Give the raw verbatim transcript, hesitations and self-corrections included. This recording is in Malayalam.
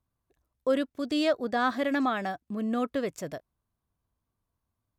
ഒരു പുതിയ ഉദാഹരണമാണ് മുന്നോട്ടുവെച്ചത്.